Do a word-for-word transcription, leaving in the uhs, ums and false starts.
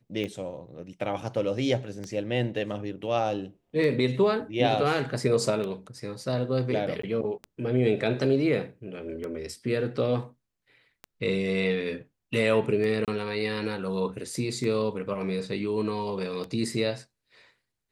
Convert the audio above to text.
de eso? ¿Trabajas todos los días presencialmente, más virtual? Eh, virtual, virtual, Días, casi no salgo, casi no salgo, es vi- pero claro. yo, a mí me encanta mi día. Yo me despierto, eh, leo primero en la mañana, luego ejercicio, preparo mi desayuno, veo noticias.